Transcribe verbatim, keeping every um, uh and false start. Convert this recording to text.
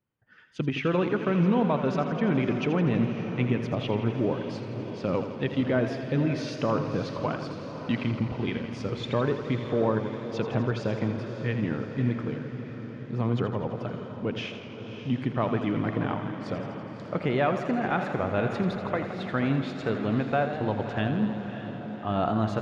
So be sure to let your friends know about this opportunity to join in and get special rewards. So if you guys at least start this quest, you can complete it. So start it before September second and you're in the clear, as long as you're over level ten, which you could probably do in like an hour. So. Okay, yeah, I was gonna ask about that. It seems quite strange to limit that to level ten, uh, unless